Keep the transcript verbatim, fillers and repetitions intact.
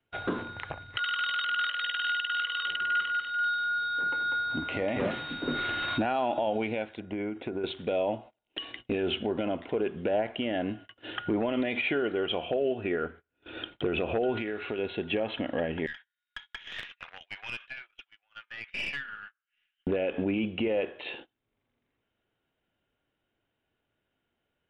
Okay. Now all we have to do to this bell is we're going to put it back in. We want to make sure there's a hole here. There's a hole here for this adjustment right here. And what we want to do is we want to make sure that we get